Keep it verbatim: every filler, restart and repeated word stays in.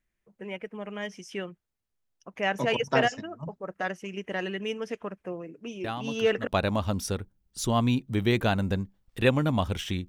tenía que tomar una decisión, o O quedarse ahí cortarse, esperando o ¿no? cortarse, y literal él mismo se cortó. Y, y, y él Ramakrishna Paramahamsa, Swami Vivekanandan, Ramana Maharshi,